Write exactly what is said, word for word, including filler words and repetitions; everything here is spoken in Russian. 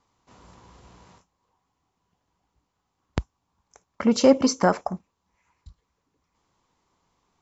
включай приставку